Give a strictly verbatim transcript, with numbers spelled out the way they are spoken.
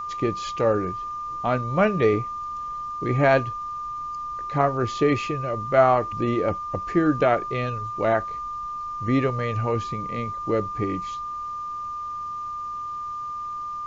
Let's get started. On Monday, we had a conversation about the uh, appear dot in W A C vDomain Hosting Incorporated webpage.